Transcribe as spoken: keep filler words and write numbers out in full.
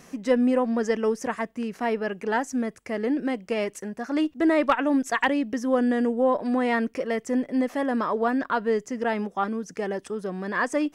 جميرهم مزلو سرحتي فايبر جلاس متكلن مجايت انتخلي بناي بعلوم صعري بزونن و مويان كلتن نفل مأوان أب تجراي مقانوز جلت وزم من عسي